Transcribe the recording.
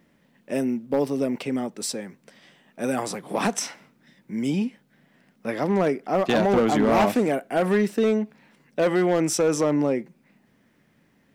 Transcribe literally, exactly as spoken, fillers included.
And both of them came out the same. And then I was like, what? Me? Like, I'm like, I, yeah, I'm, I'm laughing off. at everything. Everyone says I'm like,